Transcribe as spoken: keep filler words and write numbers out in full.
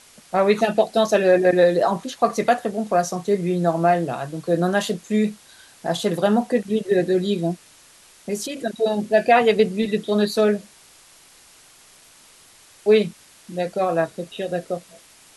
Ah oui, c'est important ça le le le en plus, je crois que c'est pas très bon pour la santé l'huile normale là, donc heu, n'en achète plus. Achète vraiment que de l'huile de d'olive, hein. Mais si, dans ton placard, il y avait de l'huile de tournesol. Oui, d'accord, la friture, d'accord.